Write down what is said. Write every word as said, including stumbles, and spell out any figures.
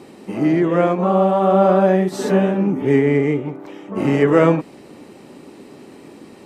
Here am I, send me, here am